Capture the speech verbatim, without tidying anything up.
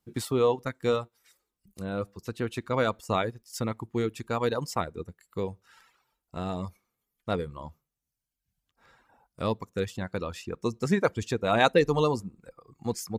vypisujou, tak v podstatě očekávají upside, ty, co nakupují, očekávají downside, jo, tak jako uh, nevím, no. Jo, pak tady ještě nějaká další. A to, to si tak přečtěte, ale já tady tomuhle moc, moc, moc